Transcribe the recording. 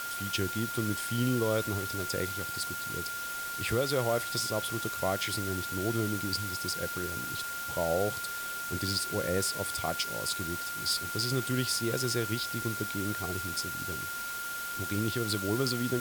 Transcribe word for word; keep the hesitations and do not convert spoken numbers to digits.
Feature gibt und mit vielen Leuten habe ich dann tatsächlich auch diskutiert. Ich höre sehr häufig, dass das absoluter Quatsch ist und ja nicht notwendig ist und dass das Apple ja nicht braucht und dieses O S auf Touch ausgelegt ist. Und das ist natürlich sehr, sehr, sehr richtig und dagegen kann ich nichts erwidern. Wogegen ich aber sehr wohl was erwidern